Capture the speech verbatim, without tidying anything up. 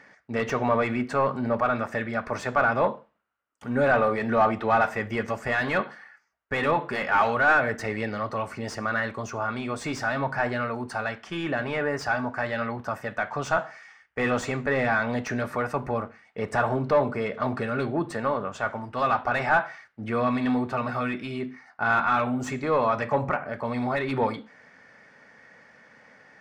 De hecho, como habéis visto, no paran de hacer vías por separado. No era lo, lo habitual hace diez doce años, pero que ahora estáis viendo, ¿no? Todos los fines de semana él con sus amigos. Sí, sabemos que a ella no le gusta la esquí, la nieve, sabemos que a ella no le gustan ciertas cosas, pero siempre han hecho un esfuerzo por estar juntos, aunque, aunque no les guste, ¿no? O sea, como todas las parejas, yo a mí no me gusta a lo mejor ir a, a algún sitio de compra con mi mujer y voy.